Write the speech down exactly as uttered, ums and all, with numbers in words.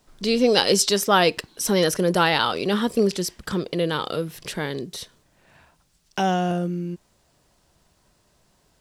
Do you think that it's just like something that's going to die out? You know how things just become in and out of trend? Um,